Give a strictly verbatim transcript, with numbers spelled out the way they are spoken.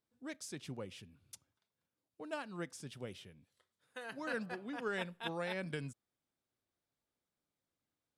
Rick's situation. We're not in Rick's situation. We're in. We were in Brandon's.